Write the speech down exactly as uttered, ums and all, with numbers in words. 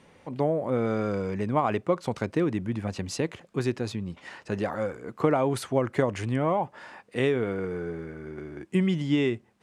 dont euh, les Noirs à l'époque sont traités au début du vingtième siècle aux États-Unis. C'est-à-dire euh, Colehouse Walker junior est euh, humilié